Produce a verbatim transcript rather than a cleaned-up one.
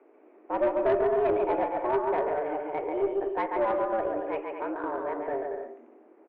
What is certainly an evidence that there has at least a psychological impact on our members.